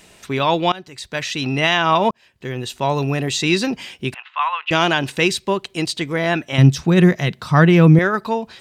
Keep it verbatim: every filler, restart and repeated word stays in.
We all want, especially now during this fall and winter season. You can follow John on Facebook, Instagram, and Twitter at Cardio Miracle.